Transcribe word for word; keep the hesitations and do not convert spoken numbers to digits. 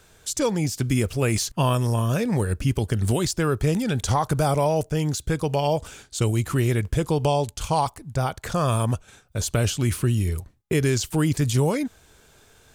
Still needs to be a place online where people can voice their opinion and talk about all things pickleball, so we created pickleball talk dot com especially for you. It is free to join.